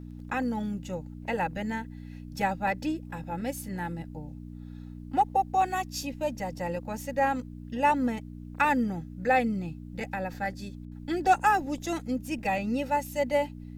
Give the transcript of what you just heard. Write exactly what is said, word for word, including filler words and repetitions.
anɔ ŋu dzɔ elabena dzaʋaɖi aʋa mesina ame o. Mɔkpɔkpɔ na tsi ƒe dzadza le kɔsiɖa la me anɔ blaene ɖe alafa dzi. Ŋdɔ aʋu tso ŋtiga enyi va se ɖe